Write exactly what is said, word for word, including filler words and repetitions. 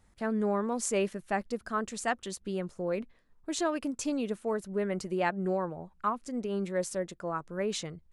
Can normal, safe, effective contraceptives be employed, or shall we continue to force women to the abnormal, often dangerous surgical operation?